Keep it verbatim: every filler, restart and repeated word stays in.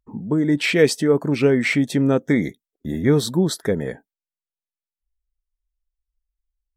были частью окружающей темноты, ее сгустками.